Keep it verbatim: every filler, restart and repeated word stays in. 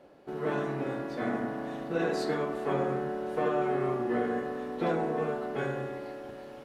Run the time, let's go far, far away, don't look back.